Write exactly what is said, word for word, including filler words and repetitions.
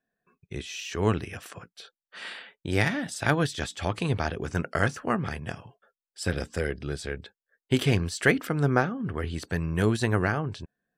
is surely afoot." "Yes, I was just talking about it with an earthworm I know," said a third lizard. "He came straight from the mound where he's been nosing around